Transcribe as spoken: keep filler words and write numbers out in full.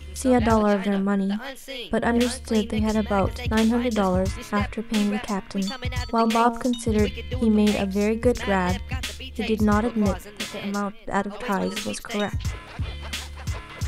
see a dollar of their money, but understood they had about nine hundred dollars after paying the captain. While Bob considered he made a very good grab, he did not admit that the amount out of ties was correct.